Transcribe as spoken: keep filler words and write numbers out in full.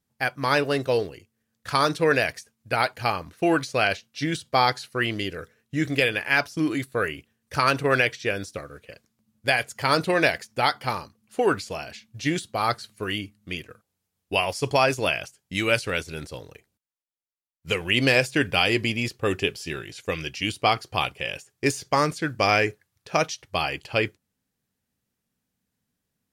at my link only, contournext.com forward slash juicebox free meter. You can get an absolutely free Contour Next Gen starter kit. That's contournext.com forward slash juicebox free meter. While supplies last, U S residents only. The Remastered Diabetes Pro Tip series from the Juicebox podcast is sponsored by Touched by Type